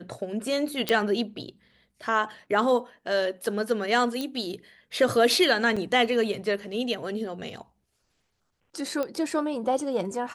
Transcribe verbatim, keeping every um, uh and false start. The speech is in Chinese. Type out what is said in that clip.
同间距这样子一比，它然后呃怎么怎么样子一比是合适的，那你戴这个眼镜儿肯定一点问题都没有。就说就说明你戴这个眼镜